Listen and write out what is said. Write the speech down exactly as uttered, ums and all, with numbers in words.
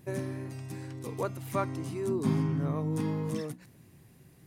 But what the fuck do you know?